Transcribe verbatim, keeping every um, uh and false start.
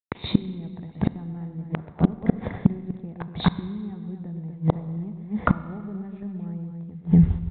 общение, профессиональный подход, легкие общения в выданной стране, кого вы нажимаете.